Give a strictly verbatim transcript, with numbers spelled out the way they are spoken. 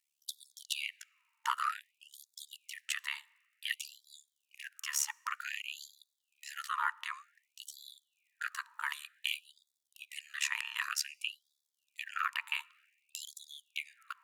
तुमचे दादा युज्यते यदि नृत्यस्य प्रकारे भरतनाट्यं तथा कथक्कळि एव विभिन्नशैल्यः सन्ति। कर्णाटके भरतनाट्यम्